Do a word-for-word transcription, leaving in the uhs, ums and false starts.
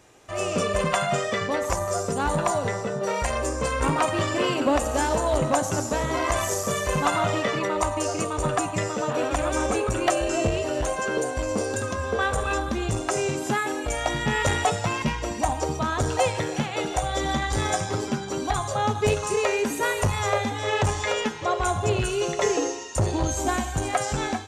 Bos Gaul, Mama Fikri, Bos Gaul, Bos Tebas, Mama Fikri, Mama Fikri, Mama Fikri, Mama Fikri, Mama Fikri, Mama Fikri sayang, wong paling enak, Mama Fikri sayang, Mama Fikri ku sayang.